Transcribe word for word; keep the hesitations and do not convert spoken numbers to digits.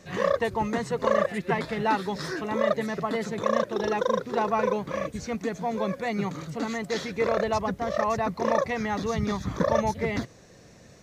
Te convence con el freestyle que largo, solamente me parece que en esto de la cultura valgo y siempre pongo empeño, solamente si quiero de la batalla ahora como que me adueño, como que...